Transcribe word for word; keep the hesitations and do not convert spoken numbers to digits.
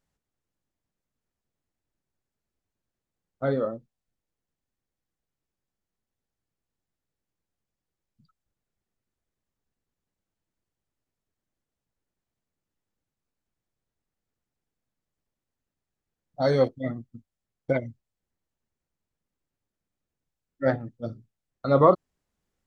ايوه. ايوه فاهم. فاهم. فاهم. فاهم. انا برضه